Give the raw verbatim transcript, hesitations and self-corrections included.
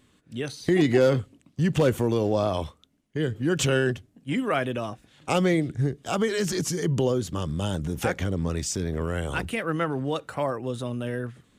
Yes. Here you go. You play for a little while. Here, your turn. You write it off. I mean, I mean, it's, it's it blows my mind that that I, kind of money's sitting around. I can't remember what car it was on there.